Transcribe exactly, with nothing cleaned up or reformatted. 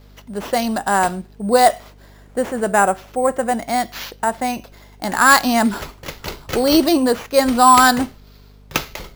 the same um, width. This is about a fourth of an inch, I think, and I am leaving the skins on